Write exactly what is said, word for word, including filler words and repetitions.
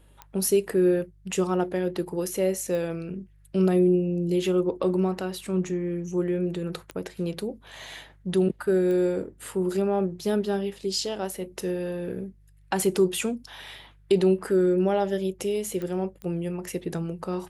On sait que durant la période de grossesse, euh, on a une légère aug- augmentation du volume de notre poitrine et tout. Donc, il faut vraiment bien bien réfléchir à cette, euh, à cette option. Et donc, euh, moi, la vérité, c'est vraiment pour mieux m'accepter dans mon corps,